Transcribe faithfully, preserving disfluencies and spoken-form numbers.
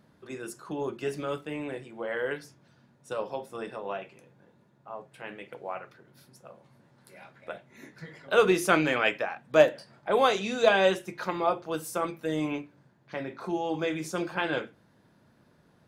It'll be this cool gizmo thing that he wears, so hopefully he'll like it. I'll try and make it waterproof. So, yeah, okay. But it'll be something like that. But I want you guys to come up with something kind of cool, maybe some kind of